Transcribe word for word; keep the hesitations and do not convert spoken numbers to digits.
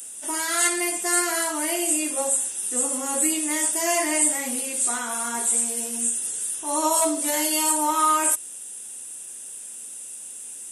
पान का वैभव तुम बिन कर नहीं पाते। ओम जय वाट